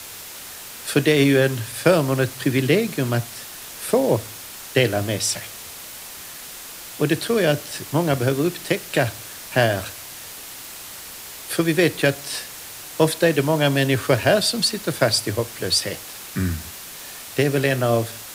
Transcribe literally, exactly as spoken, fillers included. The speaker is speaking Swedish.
För det är ju en förmån, ett privilegium att få dela med sig. Och det tror jag att många behöver upptäcka här. För vi vet ju att ofta är det många människor här som sitter fast i hopplöshet. Mm. Det är väl en av